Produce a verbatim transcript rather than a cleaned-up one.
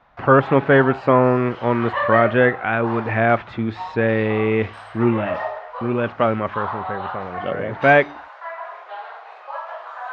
Personal favorite song on this project, I would have to say Roulette. Roulette's probably my personal favorite song on this project. In fact,